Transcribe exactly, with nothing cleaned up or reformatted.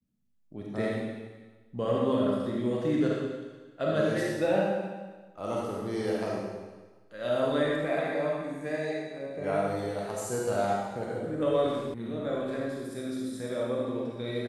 والتاني؟ برضه علاقتي بيه وطيدة. اما التالت ماشي. بقى، علاقتك بيه حلو. الله يفتح عليك يا رب، ازاي ده انت؟ يعني حسيتها يعني. وطيدة برضه الرابع والخامس والسادس والسابع برضه وطيدة ايه.